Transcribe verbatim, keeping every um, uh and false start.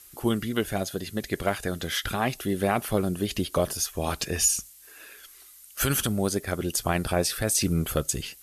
coolen Bibelvers für dich mitgebracht, der unterstreicht, wie wertvoll und wichtig Gottes Wort ist. fünfter Mose Kapitel zweiunddreißig, Vers siebenundvierzig.